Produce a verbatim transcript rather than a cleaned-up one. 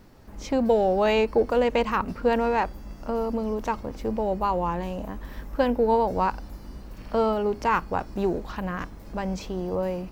ชื่อโบเว้ยกูก็เลยไปถามเพื่อนว่าแบบเออมึงรู้จักคนชื่อโบเปล่าวะอะไรเงี้ยเพื่อนกูก็บอกว่าเออรู้จักแบบอยู่คณะบัญชีเว้ย